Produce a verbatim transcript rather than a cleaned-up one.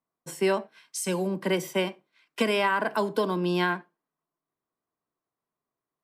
según crece, crear autonomía